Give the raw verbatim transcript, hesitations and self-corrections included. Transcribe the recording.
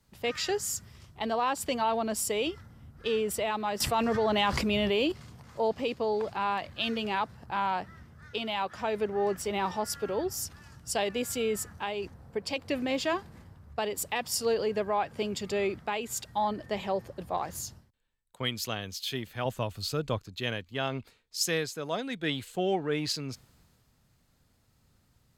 infectious. And the last thing I want to see is our most vulnerable in our community, or people uh, ending up uh, in our COVID wards in our hospitals. So this is a protective measure, but it's absolutely the right thing to do based on the health advice. Queensland's Chief Health Officer, Doctor Janet Young, says there'll only be four reasons